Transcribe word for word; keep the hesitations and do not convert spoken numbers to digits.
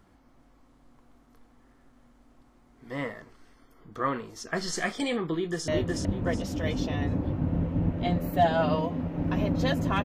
Man, bronies. I just, I can't even believe this is this registration. And so I had just talked